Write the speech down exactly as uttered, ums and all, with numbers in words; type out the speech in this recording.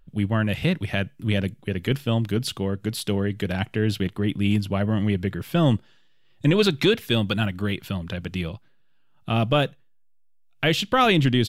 we weren't a hit. We had we had a we had a good film, good score, good story, good actors. We had great leads. Why weren't we a bigger film? And it was a good film, but not a great film type of deal. Uh, but I should probably introduce